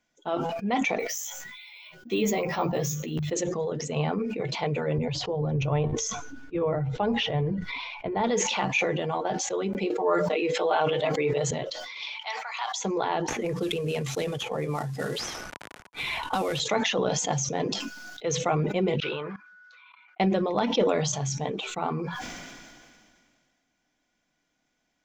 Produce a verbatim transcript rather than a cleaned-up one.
of metrics. These encompass the physical exam, your tender and your swollen joints, your function, and that is captured in all that silly paperwork that you fill out at every visit, and perhaps some labs, including the inflammatory markers. Our structural assessment is from imaging, and the molecular assessment from